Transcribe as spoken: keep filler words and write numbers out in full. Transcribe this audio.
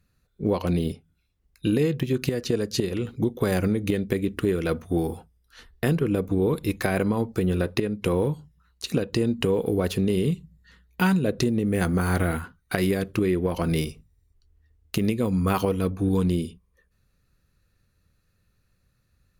woko-ni lee ducu ki acel acel gukwero ni gin pe gitweyo labwor, ento labwor i kare ma openyo latin too, ci latin too owacho ni an latin-ni me amara aya tweyo woko-ni. Kiniga omako labwor-ni.